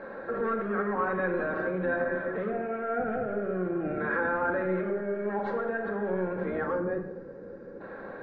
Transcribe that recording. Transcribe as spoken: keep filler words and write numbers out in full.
على الأفئدة إنها عليهم مؤصدة في عمد